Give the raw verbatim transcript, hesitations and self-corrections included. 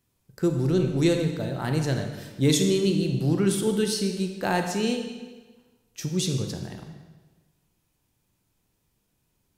그 물은 우연일까요? 아니잖아요. 예수님이 이 물을 쏟으시기까지 죽으신 거잖아요.